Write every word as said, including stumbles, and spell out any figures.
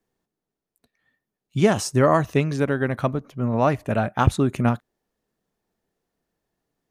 Yes, there are things that are gonna come into my life that I absolutely cannot